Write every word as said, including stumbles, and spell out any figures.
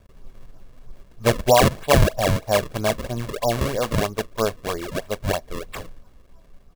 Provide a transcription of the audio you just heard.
The flawed flathead has connections only around the periphery of the package.